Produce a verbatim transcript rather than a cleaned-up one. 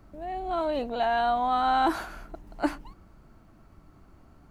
ไม่เอาอีกแล้วอ่ะ